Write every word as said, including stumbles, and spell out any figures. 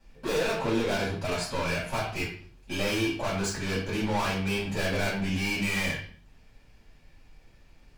per collegare tutta la storia. Infatti lei, quando scrive il primo, ha in mente a grandi linee